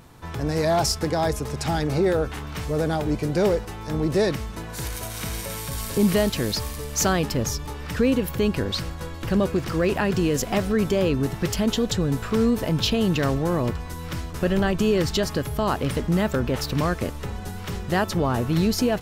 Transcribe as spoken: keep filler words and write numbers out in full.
And they asked the guys at the time here whether or not we can do it, and we did. Inventors, scientists, creative thinkers come up with great ideas every day with the potential to improve and change our world. But an idea is just a thought if it never gets to market. That's why the U C F